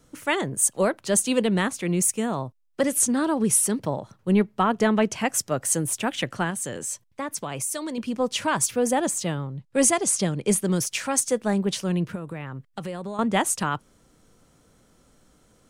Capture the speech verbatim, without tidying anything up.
friends, or just even to master a new skill. But it's not always simple when you're bogged down by textbooks and structured classes. That's why so many people trust Rosetta Stone. Rosetta Stone is the most trusted language learning program, available on desktop